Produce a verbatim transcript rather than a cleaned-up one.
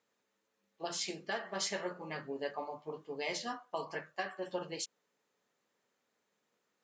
La ciutat va ser reconeguda com a portuguesa pel Tractat de Tordesillas.